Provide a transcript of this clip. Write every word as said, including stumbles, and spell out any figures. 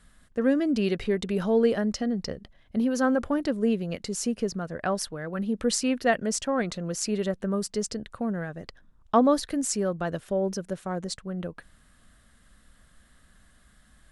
The room indeed appeared to be wholly untenanted, and he was on the point of leaving it to seek his mother elsewhere when he perceived that Miss Torrington was seated at the most distant corner of it, almost concealed by the folds of the farthest window.